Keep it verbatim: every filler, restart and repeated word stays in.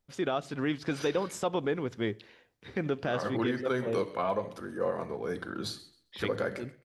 I've seen Austin Reeves because they don't sub him in with me in the past All right, few who do you games. think the bottom three are on the Lakers? I feel like I could